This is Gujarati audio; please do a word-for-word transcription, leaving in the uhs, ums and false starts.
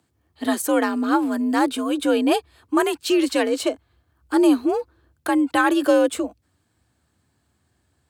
રસોડામાં વંદા જોઈ જોઈને મને ચીડ ચડે છે અને હું કંટાળી ગયો છું.